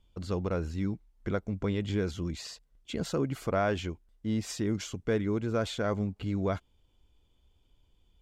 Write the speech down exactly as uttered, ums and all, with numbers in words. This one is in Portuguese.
ao Brasil pela Companhia de Jesus. Tinha saúde frágil e seus superiores achavam que o ar